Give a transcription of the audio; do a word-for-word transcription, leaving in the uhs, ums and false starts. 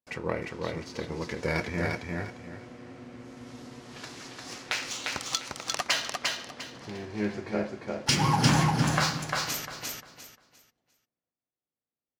to right to right. So let's take a look at that here. That here. And here's the cut. The cut.